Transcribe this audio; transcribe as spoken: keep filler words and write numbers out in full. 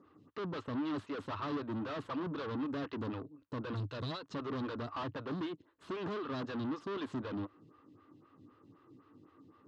ಮತ್ತೊಬ್ಬ ಸನ್ಯಾಸಿಯ ಸಹಾಯದಿಂದ ಸಮುದ್ರವನ್ನು ದಾಟಿದನು. ತದನಂತರ ಚದುರಂಗದ ಆಟದಲ್ಲಿ ಸಿಂಘಲ್ ರಾಜನನ್ನು ಸೋಲಿಸಿದನು.